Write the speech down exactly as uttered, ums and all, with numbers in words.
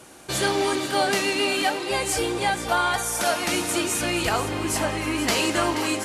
做玩具有一千一百歲，只需有趣，你都會